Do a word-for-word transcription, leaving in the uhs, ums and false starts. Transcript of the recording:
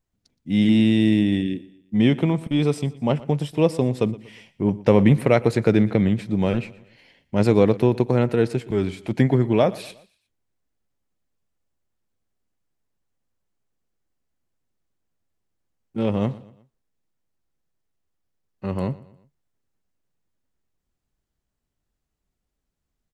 E meio que eu não fiz assim, mais por conta de titulação, sabe? Eu tava bem fraco assim academicamente e tudo mais. Mas agora eu tô, tô correndo atrás dessas coisas. Tu tem curriculados? Aham, aham.